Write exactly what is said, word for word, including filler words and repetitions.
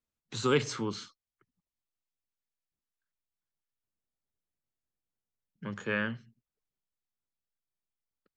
Bist du Rechtsfuß? Okay.